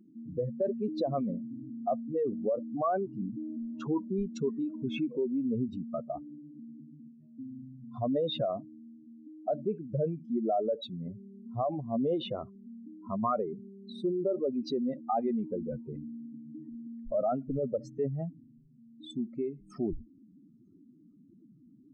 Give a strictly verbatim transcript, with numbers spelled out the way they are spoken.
बेहतर की चाह में अपने वर्तमान की छोटी छोटी खुशी को भी नहीं जी पाता। हमेशा अधिक धन की लालच में हम हमेशा हमारे सुंदर बगीचे में आगे निकल जाते हैं और अंत में बचते हैं सूखे फूल।